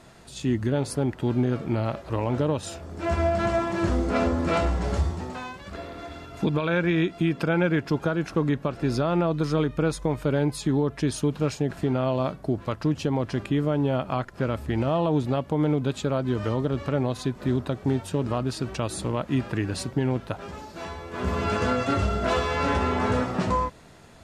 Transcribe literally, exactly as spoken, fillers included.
Grand Slam turnir na Roland Garrosu. Fudbaleri i treneri Čukaričkog i Partizana održali preskonferenciju uoči sutrašnjeg finala kupa. Čućemo očekivanja aktera finala uz napomenu da će Radio Beograd prenositi utakmicu od dvadeset časova i trideset minuta.